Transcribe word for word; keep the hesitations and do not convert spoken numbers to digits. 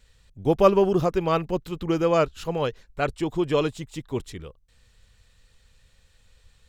গোপালবাবুর হাতে মানপত্র তুলে দেওয়ার সময় তাঁর চোখও জলে চিকচিক করছিল।